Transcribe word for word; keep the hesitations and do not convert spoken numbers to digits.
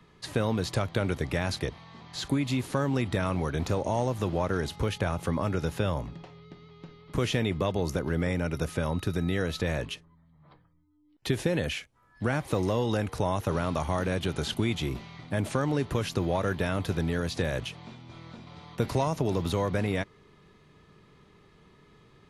Film is tucked under the gasket. Squeegee firmly downward until all of the water is pushed out from under the film. Push any bubbles that remain under the film to the nearest edge. To finish, wrap the low lint cloth around the hard edge of the squeegee and firmly push the water down to the nearest edge. The cloth will absorb any